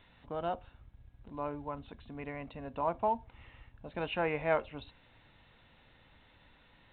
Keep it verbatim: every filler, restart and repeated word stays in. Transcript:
got up, the low one hundred sixty meter antenna dipole. I was going to show you how it's received.